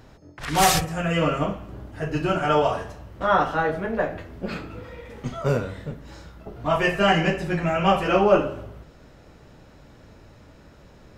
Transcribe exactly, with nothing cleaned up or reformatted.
ما فتحون عيونهم حددون على واحد. اه خايف منك. المافيا الثاني متفق مع المافيا الاول.